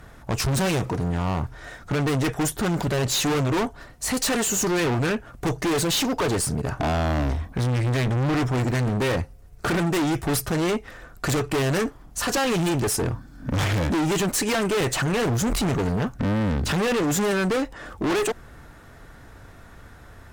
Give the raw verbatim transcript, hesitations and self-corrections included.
어, 중상이었거든요. 그런데 이제 보스턴 구단의 지원으로 세 차례 수술 후에 오늘 복귀해서 시구까지 했습니다. 아. 그래서 굉장히 눈물을 보이기도 했는데, 그런데 이 보스턴이 그저께는 사장이 해임됐어요. 네. 근데 이게 좀 특이한 게 작년에 우승팀이거든요. 음. 작년에 우승했는데 올해 좀